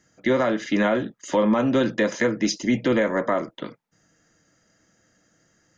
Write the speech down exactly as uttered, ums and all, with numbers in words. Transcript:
al final formando el tercer distrito de reparto.